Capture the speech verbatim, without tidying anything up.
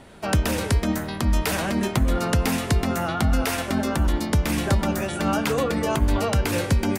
Namagazalo ya madami